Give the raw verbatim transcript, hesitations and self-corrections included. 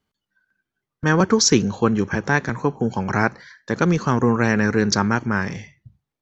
แม้ว่าทุกสิ่งควรอยู่ภายใต้การควบคุมของรัฐ แต่ก็มีความรุนแรงในเรือนจำมากมาย